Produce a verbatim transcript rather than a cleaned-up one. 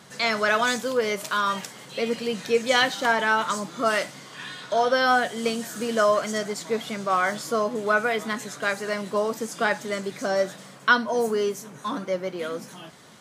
And what I want to do is um, basically give y'all a shout out. I'm going to put all the links below in the description bar. So whoever is not subscribed to them, go subscribe to them because I'm always on their videos.